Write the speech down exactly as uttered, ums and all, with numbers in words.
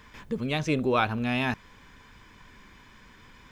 เดี๋ยวมึงแย่งซีนกูอ่ะทำไงอ่ะ